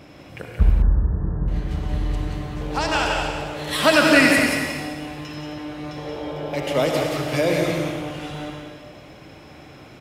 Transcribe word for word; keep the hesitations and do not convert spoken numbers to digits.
Hannah! Hannah, please! I tried to prepare you.